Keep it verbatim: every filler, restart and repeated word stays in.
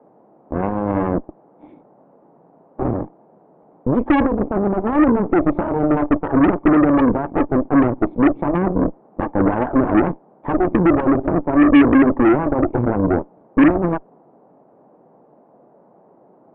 Jika ada bagaimana mungkin seseorang melakukannya kemudian mendapatkan amal tersebut sahabat, maka jawabnya Allah, hal itu dibolehkan kalau dia belum keluar dari ihram dia. Di mana